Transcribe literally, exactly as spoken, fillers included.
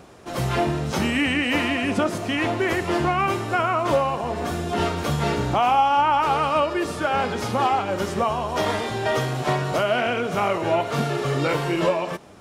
Jesus, keep me from now on. I'll be satisfied as long as I walk. Let me walk.